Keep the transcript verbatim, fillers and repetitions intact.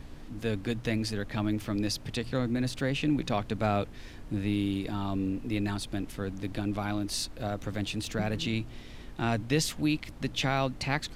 the good things that are coming from this particular administration. We talked about the um, the announcement for the gun violence uh, prevention strategy. Uh, this week, the child tax